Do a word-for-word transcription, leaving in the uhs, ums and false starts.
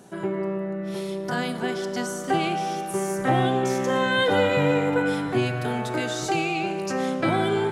Dein Recht des Lichts und der Liebe lebt und geschieht.